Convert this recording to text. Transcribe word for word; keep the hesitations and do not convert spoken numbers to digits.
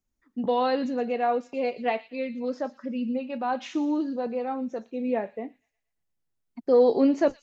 Balls वगैरह, उसके racket, वो सब खरीदने के बाद शूज वगैरह उन सब के भी आते हैं। तो उन सब